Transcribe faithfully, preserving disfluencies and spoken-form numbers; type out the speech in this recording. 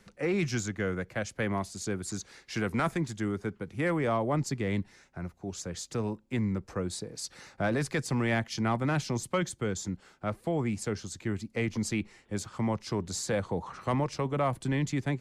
ages ago that Cash Paymaster Services should have nothing to do with it, but here we are once again, and of course they're still in the process. Uh, let's get some reaction now. The national spokesperson uh, for the Social Security Agency is Kgomotso Disego. Kgomotso, good afternoon to you. Thank you.